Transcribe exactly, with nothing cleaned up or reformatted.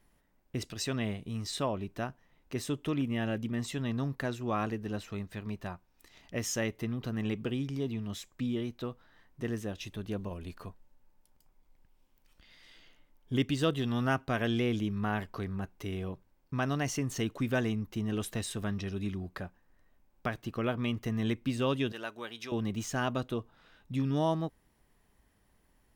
espressione insolita che sottolinea la dimensione non casuale della sua infermità. Essa è tenuta nelle briglie di uno spirito dell'esercito diabolico. L'episodio non ha paralleli in Marco e Matteo, ma non è senza equivalenti nello stesso Vangelo di Luca, particolarmente nell'episodio della guarigione di sabato di un uomo